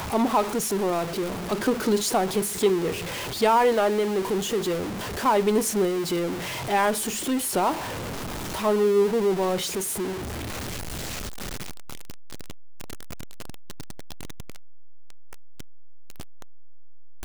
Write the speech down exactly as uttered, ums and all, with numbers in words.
Ama haklısın Horatio. Akıl kılıçtan keskindir. Yarın annemle konuşacağım. Kalbini sınayacağım. Eğer suçluysa Tanrı ruhumu bağışlasın.